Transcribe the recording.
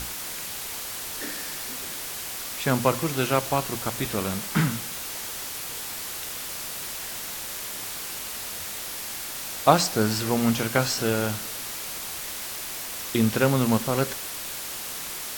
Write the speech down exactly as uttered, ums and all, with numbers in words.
Și am parcurs deja patru capitole. Astăzi vom încerca să intrăm în următoarele